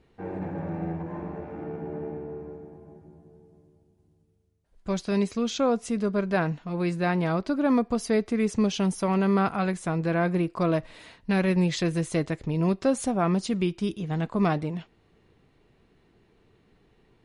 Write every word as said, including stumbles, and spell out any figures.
Poštovani slušaoci, dobar dan. Ovo izdanje Autograma posvetili smo šansonama Aleksandra Agrikole. Narednih šezdesetak minuta sa vama će biti Ivana Komadina.